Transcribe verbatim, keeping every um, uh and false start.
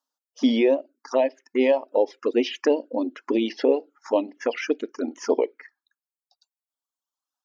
Hier greift er auf Berichte und Briefe von Verschütteten zurück.